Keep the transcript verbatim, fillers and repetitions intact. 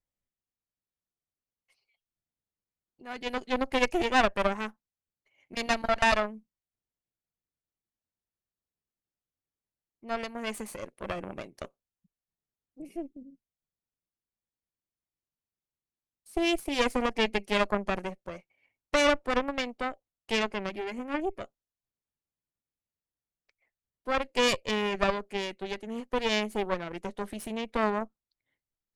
No, yo no, yo no quería que llegara, pero ajá, me enamoraron. No hablemos de ese ser por el momento. Sí, sí, eso es lo que te quiero contar después. Pero por el momento quiero que me ayudes en algo, porque eh, dado que tú ya tienes experiencia y bueno, ahorita es tu oficina y todo,